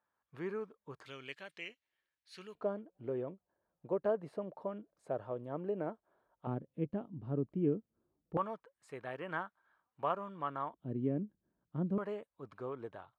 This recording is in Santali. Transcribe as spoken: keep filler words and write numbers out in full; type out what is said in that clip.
ᱵᱤᱨᱩᱫᱽ ᱩᱛᱷᱱᱟᱹᱣ ᱞᱮᱠᱟᱛᱮ ᱥᱩᱞᱩᱠᱟᱱ ᱞᱚᱭᱚᱝ ᱜᱚᱴᱟ ᱫᱤᱥᱚᱢ ᱠᱷᱚᱱ ᱥᱟᱨᱦᱟᱣ ᱧᱟᱢ ᱞᱮᱱᱟ ᱟᱨ ᱮᱴᱟᱜ ᱵᱷᱟᱨᱚᱛᱤᱭᱟᱹ ᱯᱚᱱᱚᱛ ᱥᱮᱫᱟᱭ ᱨᱮᱱᱟᱜ ᱵᱟᱨᱚᱱ ᱢᱟᱱᱟᱣ ᱟᱹᱨᱤᱭᱟᱱ ᱟᱸᱫᱳᱲᱮ ᱩᱫᱽᱜᱟᱹᱣ ᱞᱮᱫᱟ ᱾